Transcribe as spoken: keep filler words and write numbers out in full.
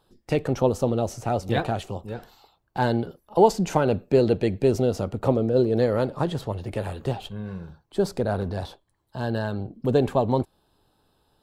take control of someone else's house and yeah. make cash flow. Yeah. And I wasn't trying to build a big business or become a millionaire, and I just wanted to get out of debt. Mm. Just get out of debt. And um, within twelve months,